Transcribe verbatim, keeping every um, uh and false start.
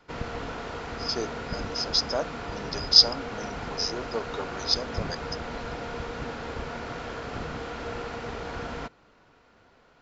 Fet manifestat mitjançant la inclusió del cablejat elèctric.